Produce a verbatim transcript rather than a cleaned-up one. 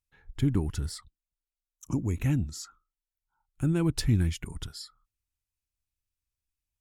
two daughters, at weekends, and there were teenage daughters.